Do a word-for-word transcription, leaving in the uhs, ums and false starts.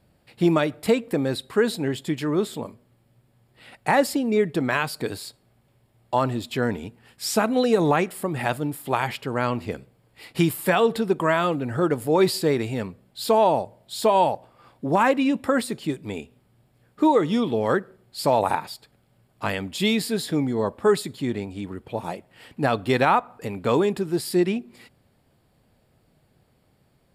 He might take them as prisoners to Jerusalem. As he neared Damascus on his journey, suddenly a light from heaven flashed around him. He fell to the ground and heard a voice say to him, "Saul, Saul, why do you persecute me?" "Who are you, Lord?" Saul asked. "I am Jesus whom you are persecuting," he replied. "Now get up and go into the city.